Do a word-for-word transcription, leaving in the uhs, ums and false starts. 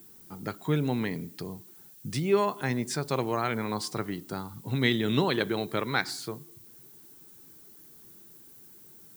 da quel momento Dio ha iniziato a lavorare nella nostra vita, o meglio, noi gli abbiamo permesso.